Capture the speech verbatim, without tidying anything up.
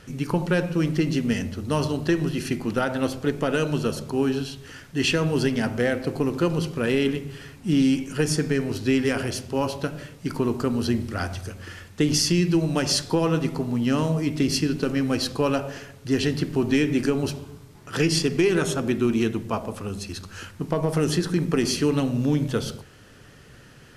de completo entendimento. Nós não temos dificuldade, nós preparamos as coisas, deixamos em aberto, colocamos para ele e recebemos dele a resposta e colocamos em prática. Tem sido uma escola de comunhão e tem sido também uma escola de a gente poder, digamos, receber a sabedoria do Papa Francisco. O Papa Francisco impressiona muitas coisas.